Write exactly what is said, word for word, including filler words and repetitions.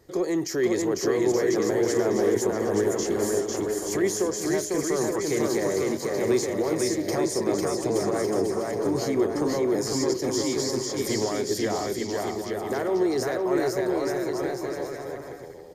Intrigue is what drove away the most nominated for permanent chief. Three sources have confirmed for K D K at least one city council member told Ragland who he would promote as assistant chief if he wanted the job. Not only is that unethical,